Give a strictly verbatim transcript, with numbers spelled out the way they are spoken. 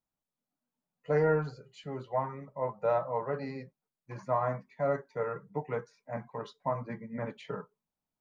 Players choose one of the already designed character booklets and corresponding miniature.